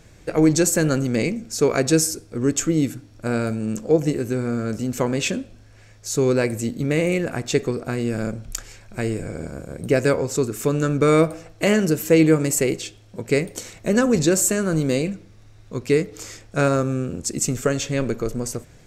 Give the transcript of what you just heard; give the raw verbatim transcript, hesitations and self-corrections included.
I will just send an email. So I just retrieve um, all the, the the information. So like the email, I check, I uh, I uh, gather also the phone number and the failure message. Okay, and I will just send an email. Okay, um, it's in French here because most of